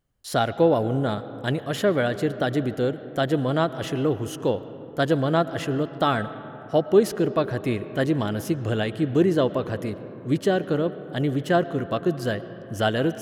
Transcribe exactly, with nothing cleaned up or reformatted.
सारको वावुरना आनी अशा वेळाचेर ताचे भितर, ताच्या मनांत आशिल्लो हुस्को, ताच्या मनांत आशिल्लो ताण, हो पयस करपाखातीर, ताची मानसीक भलायकी बरी जावपाखातीर, विचार करप आनी विचार करपाकच जाय, जाल्यारच